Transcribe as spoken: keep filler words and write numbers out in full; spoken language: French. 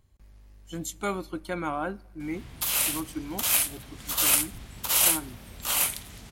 Je ne suis pas votre camarade, mais, éventuellement, votre futur ami, cher ami.